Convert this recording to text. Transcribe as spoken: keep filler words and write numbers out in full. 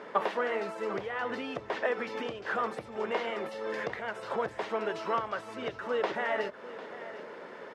My friends, in reality, everything comes to an end. Consequences from the drama, see a clear pattern.